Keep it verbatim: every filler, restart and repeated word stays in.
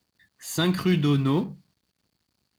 cinq rue d'Auneau